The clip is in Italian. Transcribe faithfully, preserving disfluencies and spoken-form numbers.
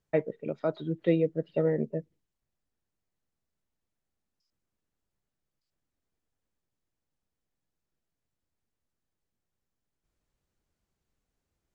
perché l'ho fatto tutto io praticamente.